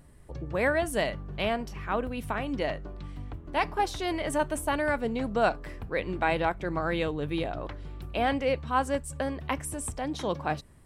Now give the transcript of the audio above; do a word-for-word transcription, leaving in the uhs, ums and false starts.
Where is it, and how do we find it? That question is at the center of a new book written by Doctor Mario Livio, and it posits an existential question.